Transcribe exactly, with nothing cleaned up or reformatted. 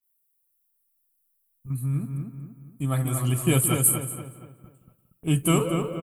Ujú. Imágenes religiosas. ¿Y tú?